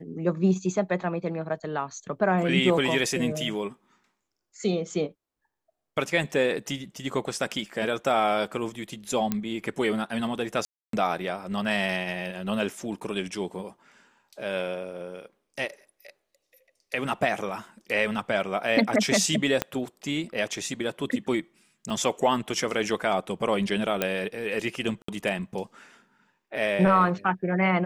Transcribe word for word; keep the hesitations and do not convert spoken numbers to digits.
li ho visti sempre tramite il mio fratellastro, però è quelli, quelli di Resident che... Evil. Sì, sì. Praticamente ti, ti dico questa chicca, in realtà Call of Duty Zombie, che poi è una, è una modalità secondaria, non è, non è il fulcro del gioco, eh, è, è una perla, è una perla, è accessibile a tutti, è accessibile a tutti, poi non so quanto ci avrei giocato, però in generale è, è, richiede un po' di tempo. È... No, infatti non è,